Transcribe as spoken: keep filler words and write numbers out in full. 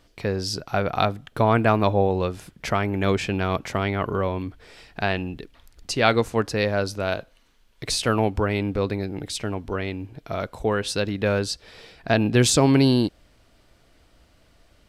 because I've, I've gone down the hole of trying Notion out, trying out Roam, and Tiago Forte has that external brain, building an external brain uh, course that he does. And there's so many